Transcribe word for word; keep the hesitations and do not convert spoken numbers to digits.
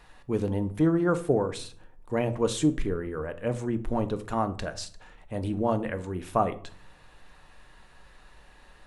With an inferior force, Grant was superior at every point of contest, and he won every fight.